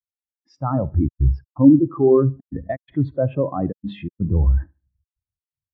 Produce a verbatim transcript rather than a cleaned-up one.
Style pieces, home decor, and extra special items you adore.